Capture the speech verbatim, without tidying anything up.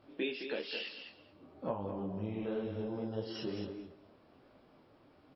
पेशकश।